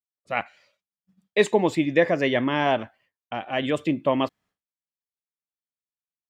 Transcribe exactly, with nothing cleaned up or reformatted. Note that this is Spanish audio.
O sea, es como si dejas de llamar a, a Justin Thomas